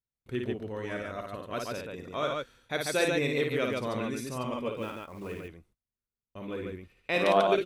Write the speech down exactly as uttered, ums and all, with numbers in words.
people pouring out at half time. I stayed at the end. I have stayed at the end every other time, and this time I thought, no, I'm leaving. I'm leaving. And right. look,